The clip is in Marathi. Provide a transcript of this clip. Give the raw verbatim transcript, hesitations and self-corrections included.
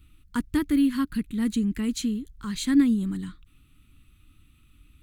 आत्ता तरी हा खटला जिंकायची आशा नाहीये मला.